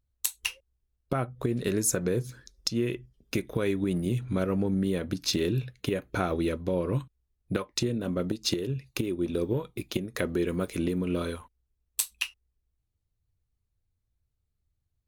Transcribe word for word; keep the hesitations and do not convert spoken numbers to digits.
Pak Queen Elizabeth tye ki kwai winyi maromo mia abicel ki apar wi aboro, dok tye namba abicel ki i wi lobo i kin kabedo ma kilimo loyo.